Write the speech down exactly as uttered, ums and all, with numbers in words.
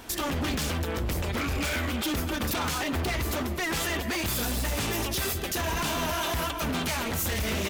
Story, the name is Jupiter, and get to visit me. The name is Jupiter from the galaxy.